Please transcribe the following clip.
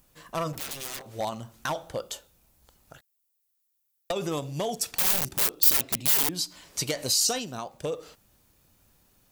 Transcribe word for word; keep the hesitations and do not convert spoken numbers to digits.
and I'm getting out one output. Though there are multiple inputs I could use to get the same output,